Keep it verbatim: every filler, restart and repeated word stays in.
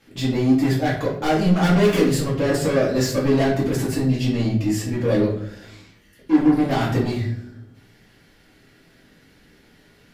Gineitis, ecco, a, in, a me che mi sono perso le sfavelianti prestazioni di Gineitis, vi prego, illuminatemi.